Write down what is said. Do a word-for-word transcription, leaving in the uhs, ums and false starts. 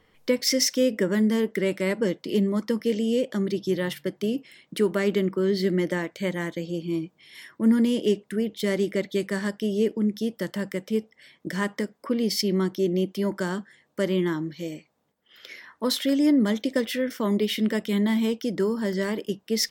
Texas के governor Greg Abbott इन मौतों के लिए अमेरिकी राष्ट्रपति जो बाइडेन को जिम्मेदार ठहरा रहे हैं। उन्होंने एक ट्वीट जारी करके कहा कि ये उनकी तथाकथित घातक खुली सीमा की नीतियों का परिणाम है। ऑस्ट्रेलियन मल्टीकल्चरल फाउंडेशन का कहना है कि दो हज़ार इक्कीस